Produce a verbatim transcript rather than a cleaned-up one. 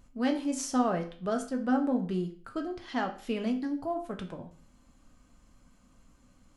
When he saw it, Buster Bumblebee couldn't help feeling uncomfortable.